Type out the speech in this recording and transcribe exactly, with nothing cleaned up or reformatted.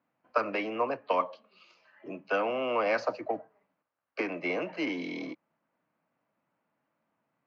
também não me toque. Então, essa ficou pendente e